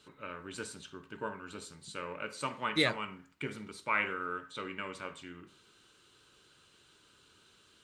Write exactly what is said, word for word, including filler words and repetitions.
uh, resistance group, the Gorman Resistance. So at some point, yeah. someone gives him the spider, so he knows how to